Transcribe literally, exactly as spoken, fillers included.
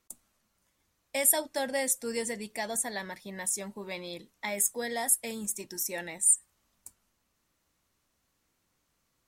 Es autor de estudios dedicados a la marginación juvenil, a escuelas e instituciones.